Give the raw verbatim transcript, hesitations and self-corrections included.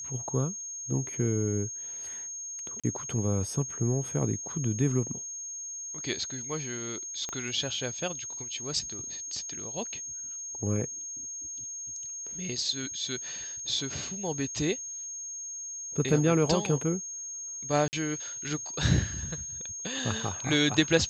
Pourquoi? Donc, euh, donc écoute, on va simplement faire des coups de développement. Ok, ce que moi je, ce que je cherchais à faire, du coup, comme tu vois, c'était c'était le rock. Ouais, Mais ce, ce, ce fou m'embêtait. toi Et en t'aimes bien même le rock un temps, peu? bah je, je, cou- Ah, ah, ah, le ah. déplace,